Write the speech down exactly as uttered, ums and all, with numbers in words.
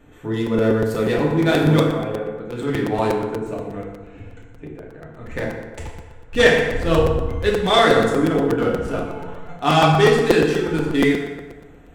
free, whatever. So yeah, hope you guys enjoy it. But there's already a volume with it, so I'm gonna take that down. Okay. Okay, so it's Mario, so we know what we're doing. So uh, basically the trick of this game